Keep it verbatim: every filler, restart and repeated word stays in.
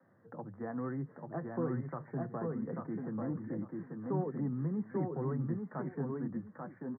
of January of as January per instructions by the Education Ministry. So the Ministry following discussions with discussions